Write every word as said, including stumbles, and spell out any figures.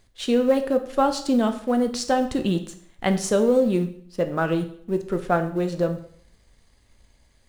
"She'll wake up fast enough when it's time to eat, and so will you," said Marie with profound wisdom.